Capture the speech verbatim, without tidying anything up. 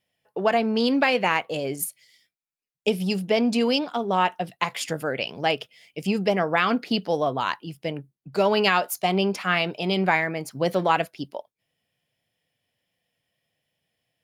What I mean by that is if you've been doing a lot of extroverting, like if you've been around people a lot, you've been going out, spending time in environments with a lot of people,